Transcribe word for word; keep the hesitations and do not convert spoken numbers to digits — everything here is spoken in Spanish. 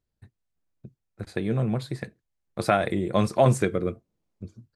Desayuno, almuerzo y cena. O sea, y once, once, perdón.